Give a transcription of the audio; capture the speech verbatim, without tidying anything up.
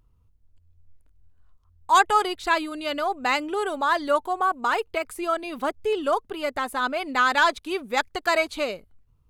Auto rickshaw યુનિયનો બેંગલુરુમાં લોકોમાં bike ટેક્સીઓની વધતી લોકપ્રિયતા સામે નારાજગી વ્યક્ત કરે છે.